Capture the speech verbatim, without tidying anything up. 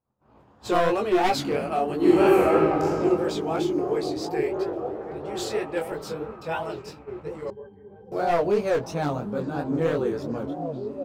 So let me ask you, uh, when you left uh, University of Washington, Boise State, did you see a difference in talent that you were working with? Well, we had talent, but not nearly as much.